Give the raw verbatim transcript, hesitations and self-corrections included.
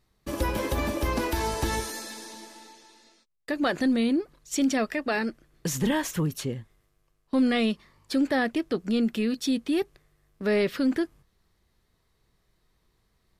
Các bạn thân mến, xin chào các bạn. Здравствуйте. Hôm nay chúng ta tiếp tục nghiên cứu chi tiết về phương thức